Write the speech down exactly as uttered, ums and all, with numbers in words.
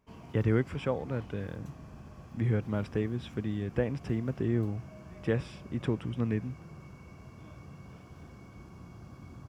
Ja, det er jo ikke for sjovt, at øh, vi hørte Miles Davis, fordi øh, dagens tema, det er jo jazz i to tusind nitten.